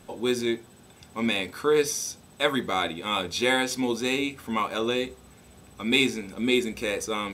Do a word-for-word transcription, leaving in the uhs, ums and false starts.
Wizard, my man Chris, everybody. Uh, Jairus Mosaic from out L A. Amazing, amazing cats. Um,